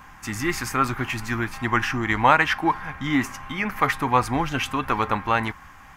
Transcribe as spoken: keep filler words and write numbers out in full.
Здесь я сразу хочу сделать небольшую ремарочку. Есть инфа, что возможно что-то в этом плане